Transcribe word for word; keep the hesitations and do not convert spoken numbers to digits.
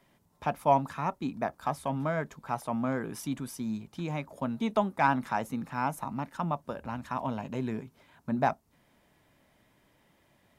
แพลตฟอร์มค้าปลีกแบบ customer to customer หรือ ซี ทู ซี ที่ให้คนที่ต้องการขายสินค้าสามารถเข้ามาเปิดร้านค้าออนไลน์ได้เลยเหมือนแบบ